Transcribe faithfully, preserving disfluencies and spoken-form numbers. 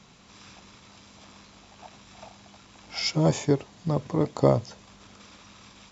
шафер напрокат